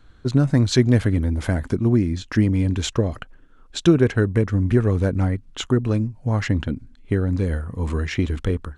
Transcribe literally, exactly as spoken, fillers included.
There was nothing significant in the fact that Louise, dreamy and distraught, stood at her bedroom bureau that night, scribbling Washington here and there over a sheet of paper.